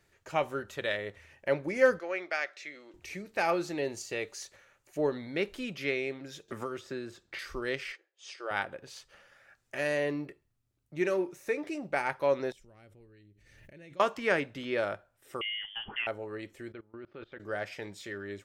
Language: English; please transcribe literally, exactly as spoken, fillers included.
cover today. And we are going back to two thousand six for Mickie James versus Trish Stratus. And, you know, thinking back on this rivalry, and I got the idea for rivalry through the Ruthless Aggression series,